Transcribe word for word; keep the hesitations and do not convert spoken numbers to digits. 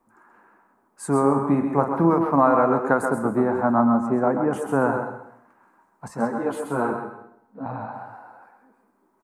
So op die plateau van daai rollercoaster beweeg en dan as jy daai eerste as jy daai eerste uh,